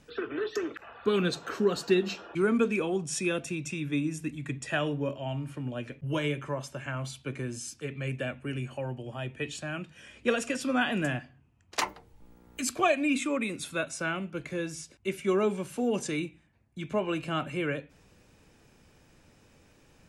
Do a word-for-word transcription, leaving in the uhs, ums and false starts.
This is missing. Bonus crustage. You remember the old C R T T Vs that you could tell were on from like way across the house because it made that really horrible high-pitched sound? Yeah, let's get some of that in there. It's quite a niche audience for that sound because if you're over forty, you probably can't hear it.